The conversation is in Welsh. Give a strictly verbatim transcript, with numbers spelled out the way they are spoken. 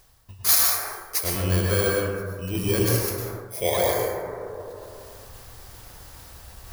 Tangnefedd bwyd chwaer.